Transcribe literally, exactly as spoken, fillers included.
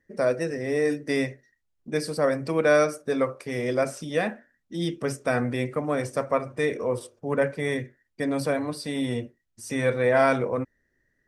detalle de él, de, de sus aventuras, de lo que él hacía y pues también como de esta parte oscura que, que no sabemos si, si es real o no.